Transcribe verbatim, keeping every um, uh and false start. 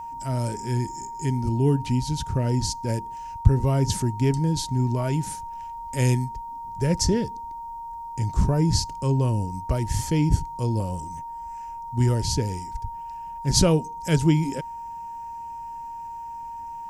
uh, in the Lord Jesus Christ that provides forgiveness, new life, and that's it. In Christ alone, by faith alone, we are saved. And so as we